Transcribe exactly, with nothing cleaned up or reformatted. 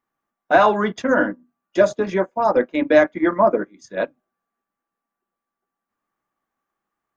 I'll return, just as your father came back to your mother, he said.